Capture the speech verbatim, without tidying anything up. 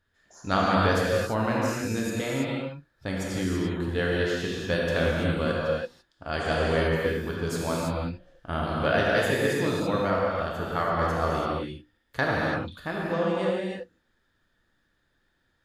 Not my best performance in this game, thanks to Kadarius shit the bed Tony, but I got away with it with this one. Um, but I, I say this was more about uh, for Power Vitality, kind of kind of blowing it.